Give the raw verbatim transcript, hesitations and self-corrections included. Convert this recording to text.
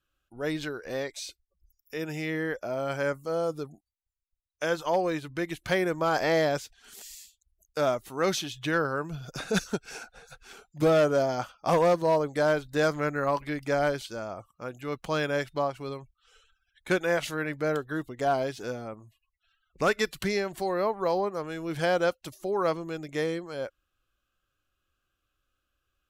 Razor X in here. I have uh, the, as always, the biggest pain in my ass, uh, Ferocious Germ. But uh, I love all them guys. Deathman are all good guys. Uh, I enjoy playing Xbox with them. Couldn't ask for any better group of guys. Um, I'd like to get the P M four L rolling. I mean, we've had up to four of them in the game at